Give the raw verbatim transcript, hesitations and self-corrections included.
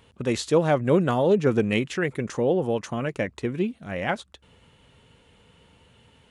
But they still have no knowledge of the nature and control of ultronic activity? I asked.